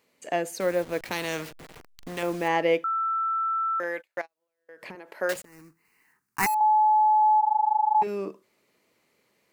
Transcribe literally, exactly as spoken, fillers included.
as sort of a kind of nomadic traveler kind of person. I